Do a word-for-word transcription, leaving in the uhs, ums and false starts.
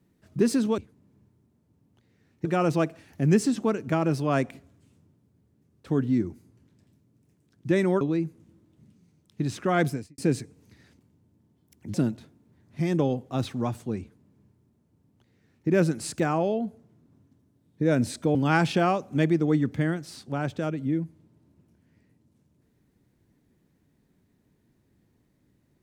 This is what God is like, and this is what God is like toward you. Dane Ortley, he describes this. He says, he doesn't handle us roughly. He doesn't scowl. He doesn't scold and lash out, maybe the way your parents lashed out at you.